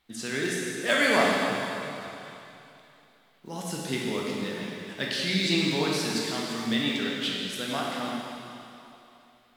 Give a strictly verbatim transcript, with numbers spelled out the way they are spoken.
Answer is everyone. Lots of people are condemning. Accusing voices come from many directions. They might come